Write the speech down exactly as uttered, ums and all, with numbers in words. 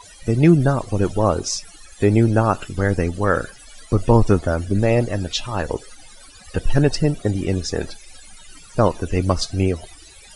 They knew not what it was, they knew not where they were, but both of them, the man and the child, the penitent and the innocent, felt that they must kneel.